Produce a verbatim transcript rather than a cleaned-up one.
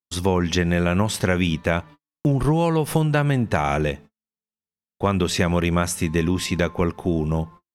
svolge nella nostra vita un ruolo fondamentale. Quando siamo rimasti delusi da qualcuno,